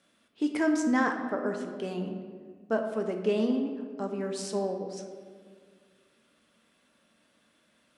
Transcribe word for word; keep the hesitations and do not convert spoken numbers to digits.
He comes not for earthly gain, but for the gain of your souls.